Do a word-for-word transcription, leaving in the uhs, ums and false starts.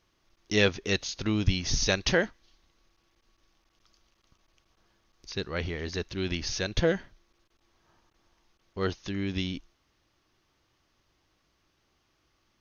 if it's through the center. It's it right here. Is it through the center or through the